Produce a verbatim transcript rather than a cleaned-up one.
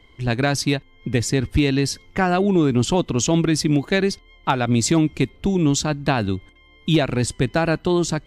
la gracia de ser fieles cada uno de nosotros, hombres y mujeres, a la misión que tú nos has dado y a respetar a todos aquellos